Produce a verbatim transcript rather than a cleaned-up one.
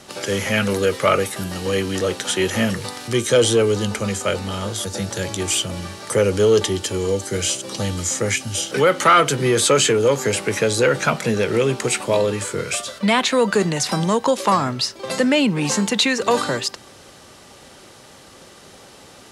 They handle their product in the way we like to see it handled. Because they're within twenty-five miles, I think that gives some credibility to Oakhurst's claim of freshness. We're proud to be associated with Oakhurst because they're a company that really puts quality first. Natural goodness from local farms, the main reason to choose Oakhurst.